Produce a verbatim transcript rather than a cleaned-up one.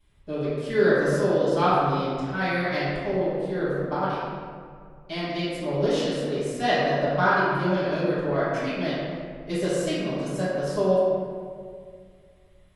though the cure of the soul is often the entire and total cure of the body. And it's maliciously said that the body given over to our treatment is a signal to set the soul